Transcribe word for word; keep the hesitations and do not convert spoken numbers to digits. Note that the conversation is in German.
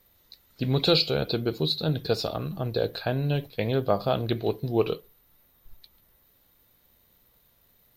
Die Mutter steuerte bewusst eine Kasse an, an der keine Quengelware angeboten wurde.